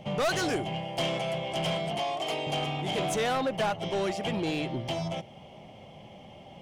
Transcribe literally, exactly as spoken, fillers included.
Boogaloo! You can tell me about the boys you've been meeting.